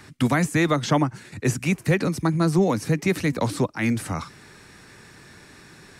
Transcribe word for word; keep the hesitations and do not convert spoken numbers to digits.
Du weißt selber, schau mal, es geht, fällt uns manchmal so, es fällt dir vielleicht auch so einfach.